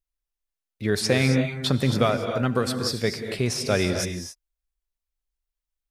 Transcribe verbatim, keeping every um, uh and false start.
you're saying some things about a number of specific case studies